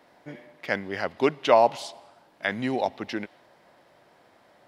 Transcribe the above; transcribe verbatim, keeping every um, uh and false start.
can we have good jobs and new opportunities.